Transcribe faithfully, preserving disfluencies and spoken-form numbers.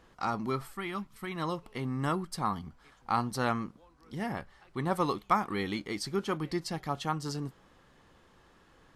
Um, we were three up, three nil up in no time, and um, yeah, we never looked back really. It's a good job we did take our chances in the